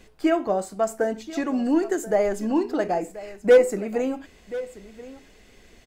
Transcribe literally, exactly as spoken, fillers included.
que eu gosto bastante, tiro muitas ideias muito legais desse livrinho.